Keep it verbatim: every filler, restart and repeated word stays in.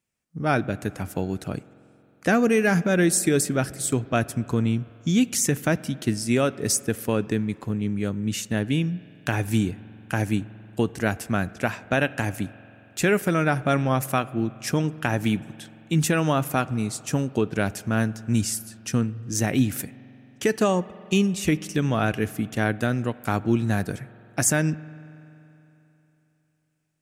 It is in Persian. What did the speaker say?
و البته تفاوت‌هایی. درباره رهبرای سیاسی وقتی صحبت می‌کنیم، یک صفتی که زیاد استفاده می‌کنیم یا میشنویم قویه. قوی، قدرتمند، رهبر قوی. چرا فلان رهبر موفق بود؟ چون قوی بود. این چرا موفق نیست؟ چون قدرتمند نیست، چون ضعیفه. کتاب این شکل معرفی کردن رو قبول نداره. اصلا